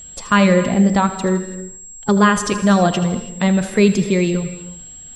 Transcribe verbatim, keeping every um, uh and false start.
tired, and the doctor. A last acknowledgement. I am afraid to hear you.